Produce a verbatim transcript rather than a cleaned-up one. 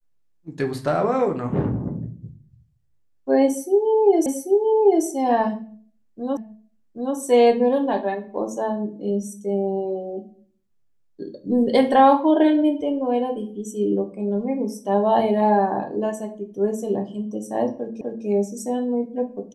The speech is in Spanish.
¿Te gustaba o no? Pues sí, sí, o sea, no, no sé, no era la gran cosa. Este, el trabajo realmente no era difícil. Lo que no me gustaba era las actitudes de la gente, ¿sabes? Porque, porque esos eran muy prepotentes.